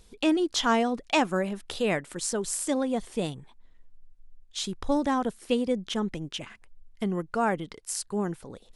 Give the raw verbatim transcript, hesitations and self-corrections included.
any child ever have cared for so silly a thing? She pulled out a faded jumping jack and regarded it scornfully.